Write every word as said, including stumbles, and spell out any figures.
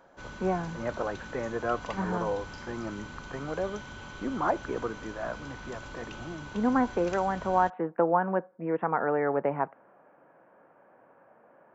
Yeah. And you have to like stand it up on uh-huh. a little string and thing, whatever. You might be able to do that when if you have steady hands. You know, my favorite one to watch is the one with you were talking about earlier, where they have